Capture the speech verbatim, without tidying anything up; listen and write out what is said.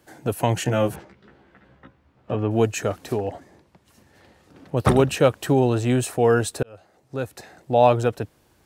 the function of, of the woodchuck tool. What the woodchuck tool is used for is to lift logs up to